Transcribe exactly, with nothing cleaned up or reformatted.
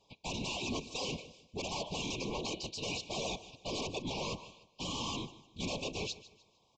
And now you would think, without wanting to relate to today's poll a little bit more, um, you know, that there's